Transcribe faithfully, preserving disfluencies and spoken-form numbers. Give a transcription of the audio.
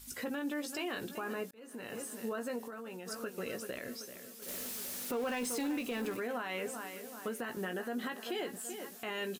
couldn't understand why my business wasn't growing as quickly as theirs. But what I soon began to realize was that none of them had kids, and